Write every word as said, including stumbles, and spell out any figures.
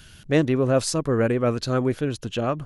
Mandy will have supper ready by the time we finish the job.